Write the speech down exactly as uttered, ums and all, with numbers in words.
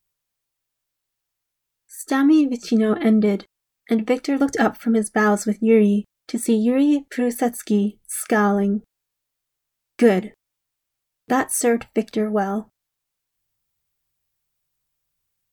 Stami Vicino ended, and Victor looked up from his bows with Yuri to see Yuri Prusetsky scowling. Good. That served Victor well.